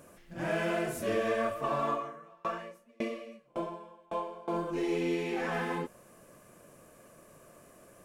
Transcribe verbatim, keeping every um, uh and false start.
as if our eyes behold thee and